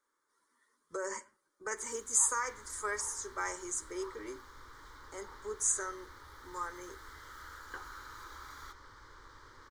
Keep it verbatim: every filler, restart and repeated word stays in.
But, but he decided first to buy his bakery and put some money